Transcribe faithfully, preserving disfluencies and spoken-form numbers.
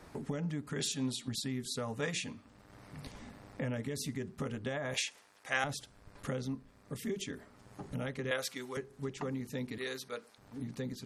When do Christians receive salvation? And I guess you could put a dash, past, present, or future. And I could ask you what, which one you think it is, but you think it's